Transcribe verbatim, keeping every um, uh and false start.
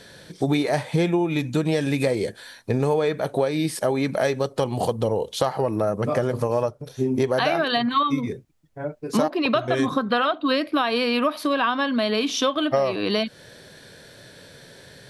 وبيأهله للدنيا اللي جاية، ان هو يبقى كويس او يبقى يبطل مخدرات. صح ولا بتكلم في غلط؟ يبقى ده ايوه، لان هو كتير. صح ممكن يبطل ولا مخدرات ويطلع ي- يروح سوق العمل ما يلاقيش شغل اه فيلاقي